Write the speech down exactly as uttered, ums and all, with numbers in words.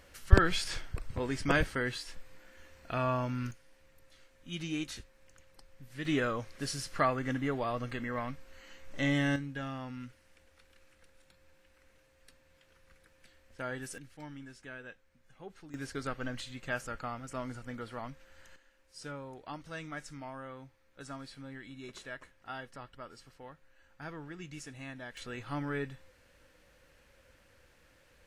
First, well, at least my first um, E D H video. This is probably going to be a while, don't get me wrong. And um, sorry, just informing this guy that hopefully this goes up on M T G cast dot com as long as nothing goes wrong. So I'm playing my Tomorrow, a Zombies Familiar E D H deck. I've talked about this before. I have a really decent hand actually. Humrid,